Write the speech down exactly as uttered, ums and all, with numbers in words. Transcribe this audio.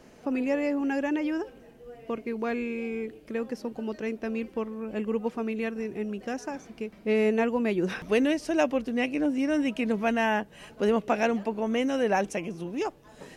Familiar es una gran ayuda, porque igual creo que son como treinta mil por el grupo familiar de, en mi casa, así que eh, en algo me ayuda. Bueno, eso es la oportunidad que nos dieron de que nos van a, podemos pagar un poco menos del alza que subió.